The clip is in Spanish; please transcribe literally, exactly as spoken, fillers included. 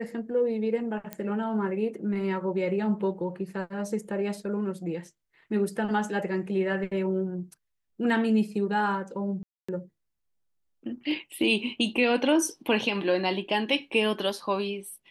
ejemplo, vivir en Barcelona o Madrid me agobiaría un poco, quizás estaría solo unos días. Me gusta más la tranquilidad de un, una mini ciudad o un pueblo. Sí, ¿y qué otros, por ejemplo, en Alicante, qué otros hobbies